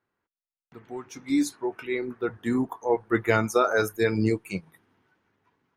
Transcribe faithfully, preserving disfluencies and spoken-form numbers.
The Portuguese proclaimed the Duke of Braganza as their new king.